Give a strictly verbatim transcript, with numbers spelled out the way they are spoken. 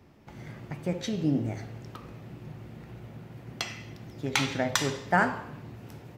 Aqui a tirinha, que a gente vai cortar.